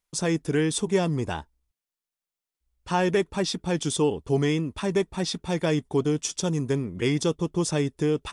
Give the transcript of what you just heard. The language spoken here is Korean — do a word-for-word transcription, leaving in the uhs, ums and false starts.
사이트를 소개합니다. 팔백팔십팔 주소 도메인 팔백팔십팔 가입코드 추천인 등 메이저 토토 사이트